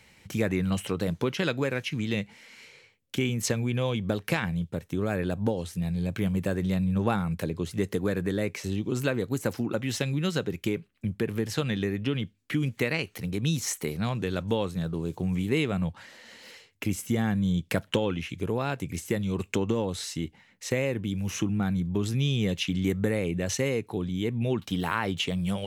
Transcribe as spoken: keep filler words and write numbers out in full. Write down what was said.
del nostro tempo. C'è la guerra civile che insanguinò i Balcani, in particolare la Bosnia, nella prima metà degli anni novanta, le cosiddette guerre dell'ex Jugoslavia. Questa fu la più sanguinosa perché imperversò nelle regioni più interetniche, miste, no? della Bosnia, dove convivevano cristiani cattolici croati, cristiani ortodossi serbi, musulmani bosniaci, gli ebrei da secoli e molti laici, agnostici,